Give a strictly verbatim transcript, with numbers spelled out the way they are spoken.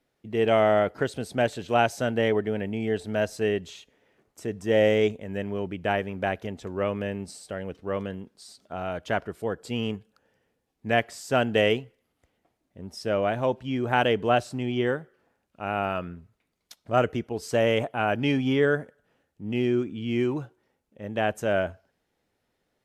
We did our Christmas message last Sunday. We're doing a New Year's message today, and then we'll be diving back into Romans, starting with Romans uh, chapter fourteen next Sunday. And so I hope you had a blessed New Year. Um, a lot of people say uh, New Year, New You, and that's a